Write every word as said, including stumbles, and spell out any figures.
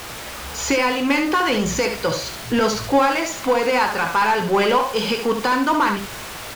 Se alimenta de insectos, los cuales puede atrapar al vuelo ejecutando maniobras